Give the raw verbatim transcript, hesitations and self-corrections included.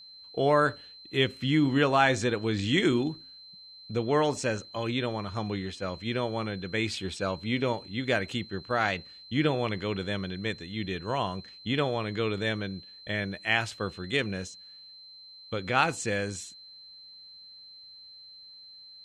Or if you realize that it was you, the world says, oh, you don't want to humble yourself. You don't want to debase yourself. You don't. You got to keep your pride. You don't want to go to them and admit that you did wrong. You don't want to go to them and, and ask for forgiveness. But God says,